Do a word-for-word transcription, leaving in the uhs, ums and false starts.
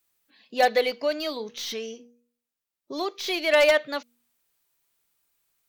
Я далеко не лучший. Лучший, вероятно,